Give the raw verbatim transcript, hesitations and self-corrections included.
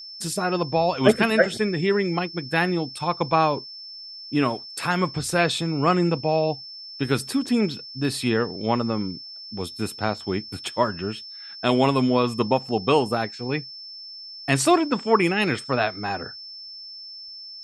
side of the ball. It was kind of interesting to hearing Mike McDaniel talk about, you know, time of possession, running the ball, because two teams this year, one of them was this past week, the Chargers, and one of them was the Buffalo Bills, actually. And so did the 49ers, for that matter.